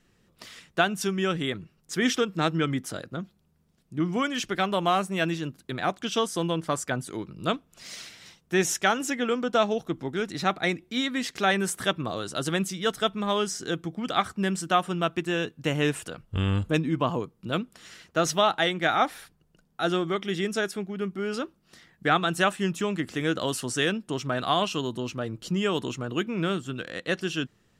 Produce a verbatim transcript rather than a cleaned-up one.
Dann zu mir heim. Zwei Stunden hatten wir Mietzeit, ne? Nun wohne ich bekanntermaßen ja nicht in, im Erdgeschoss, sondern fast ganz oben, ne? Das ganze Gelumpe da hochgebuckelt. Ich habe ein ewig kleines Treppenhaus. Also wenn Sie Ihr Treppenhaus äh, begutachten, nehmen Sie davon mal bitte die Hälfte, mhm. wenn überhaupt, ne? Das war ein Geaff, also wirklich jenseits von Gut und Böse. Wir haben an sehr vielen Türen geklingelt, aus Versehen, durch meinen Arsch oder durch mein Knie oder durch meinen Rücken, ne? So etliche